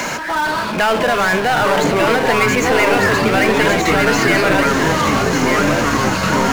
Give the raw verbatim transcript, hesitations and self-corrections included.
D'altra banda, a Barcelona també s'hi celebra el Festival Internacional de Cinema Eròtic.